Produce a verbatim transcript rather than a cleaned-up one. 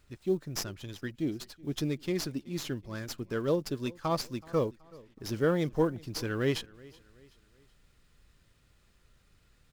the fuel consumption is reduced, which in the case of the eastern plants with their relatively costly coke is a very important consideration.